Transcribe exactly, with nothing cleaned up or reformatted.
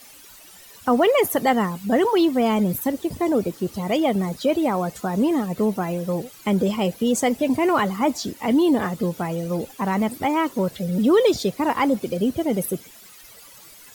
A wannan sadara bari mu yi bayanin Sarkin Kano da ke tarayyar Najeriya wato Aminu Ado Bayero. An dai haifi Sarkin Kano Alhaji Aminu Ado Bayero a ranar ɗaya ga watan Yulin shekarar alif ɗari tara da sittin.